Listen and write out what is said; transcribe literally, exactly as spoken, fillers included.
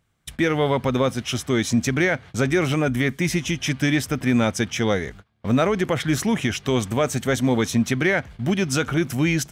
С первого по двадцать шестое сентября задержано две тысячи четыреста тринадцать человек. В народе пошли слухи, что с двадцать восьмого сентября будет закрыт выезд